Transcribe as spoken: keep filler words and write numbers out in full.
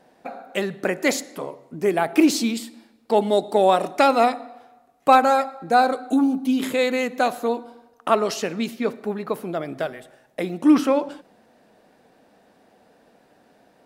el pretexto de la crisis como coartada para dar un tijeretazo a los servicios públicos fundamentales e incluso